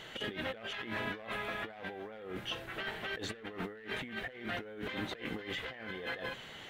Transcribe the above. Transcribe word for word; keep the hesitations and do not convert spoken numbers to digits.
to the dusty, rough gravel roads, as there were very few paved roads in Saint Mary's County at that time.